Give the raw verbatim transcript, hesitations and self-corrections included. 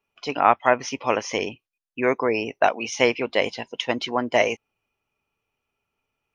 Accepting our privacy policy, you agree that we save your data for twenty-one days.